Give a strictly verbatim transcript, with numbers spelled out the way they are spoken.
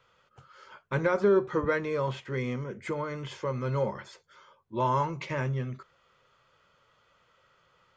Another perennial stream joins from the north, Long Canyon Creek.